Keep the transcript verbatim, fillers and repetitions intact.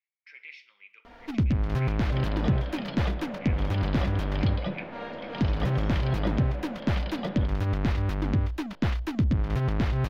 Traditionally, the